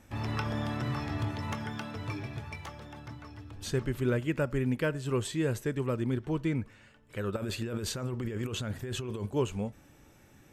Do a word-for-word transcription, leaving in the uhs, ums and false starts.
Σε επιφυλακή τα πυρηνικά της Ρωσίας, θέτει ο Βλαντιμίρ Πούτιν. Εκατοντάδες χιλιάδες άνθρωποι διαδήλωσαν χθες σε όλο τον κόσμο